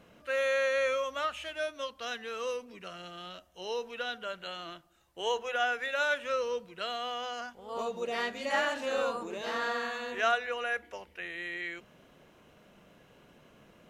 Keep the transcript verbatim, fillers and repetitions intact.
Au marché de montagne, au boudin, au boudin d'Adin, au bout d'un village, au boudin, au bout d'un village, au boudin, et allure les porter.